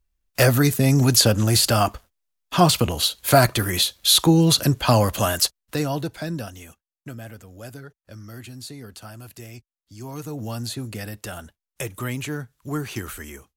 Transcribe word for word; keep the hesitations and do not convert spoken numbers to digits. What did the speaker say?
everything would suddenly stop. Hospitals, factories, schools, and power plants, they all depend on you. No matter the weather, emergency, or time of day, you're the ones who get it done. At Grainger, we're here for you